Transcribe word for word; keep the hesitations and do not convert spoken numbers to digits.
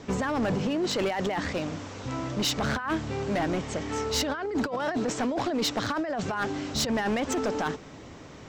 מיזם המדהים של יד לאחים. משפחה מאמצת. שירן מתגוררת בסמוך למשפחה מלווה שמאמצת אותה.